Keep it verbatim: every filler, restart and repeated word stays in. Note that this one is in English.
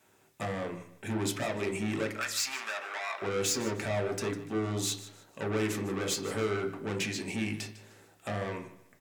um, who was probably in heat. Like, I've seen that a lot, where a single cow will take bulls away from the rest of the herd when she's in heat. Um,